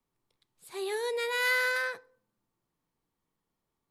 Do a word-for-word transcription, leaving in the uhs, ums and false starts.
さようなら。